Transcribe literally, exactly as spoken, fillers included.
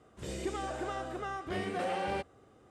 Come on, come on, come on, baby.